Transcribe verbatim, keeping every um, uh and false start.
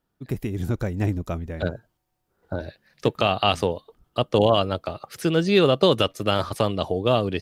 受けているのかいないのかみたいな。はい。はい、とか、あ、そう。あとは、なんか、普通の授業だと雑談挟んだ方が嬉